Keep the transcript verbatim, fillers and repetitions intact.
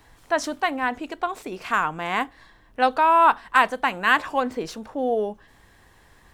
แต่ชุดแต่งงานพี่ก็ต้องสีขาวไหมแล้วก็อาจจะแต่งหน้าโทนสีชมพู